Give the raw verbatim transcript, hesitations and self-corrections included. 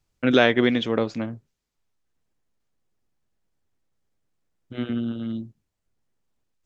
मैंने लायक भी नहीं छोड़ा उसने। हम्म।